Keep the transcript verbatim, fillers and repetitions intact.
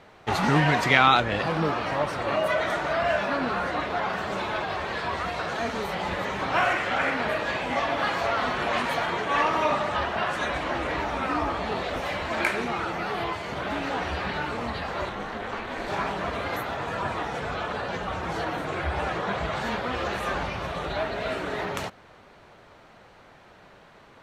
There's movement to get out of it.